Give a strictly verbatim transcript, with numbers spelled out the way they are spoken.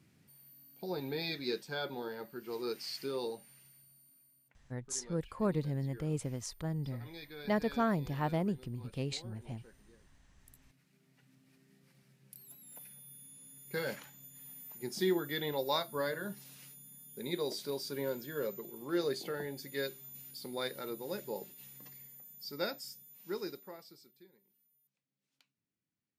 Pulling maybe a tad more amperage, although it's still... who had courted him in the days of his splendor, so now declined to have any communication with him. Okay, you can see we're getting a lot brighter. The needle's still sitting on zero, but we're really starting to get some light out of the light bulb. So that's really the process of tuning.